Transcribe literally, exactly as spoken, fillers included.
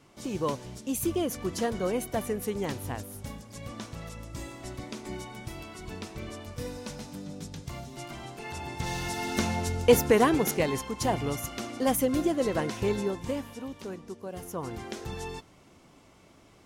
Y sigue escuchando estas enseñanzas. Esperamos que al escucharlos, la semilla del Evangelio dé fruto en tu corazón.